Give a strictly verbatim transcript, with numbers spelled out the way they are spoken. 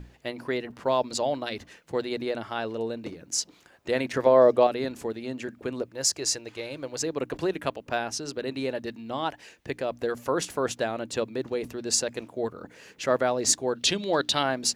and created problems all night for the Indiana High Little Indians. Danny Trevorrow got in for the injured Quinn Lipniscus in the game and was able to complete a couple passes, but Indiana did not pick up their first first down until midway through the second quarter. Char Valley scored two more times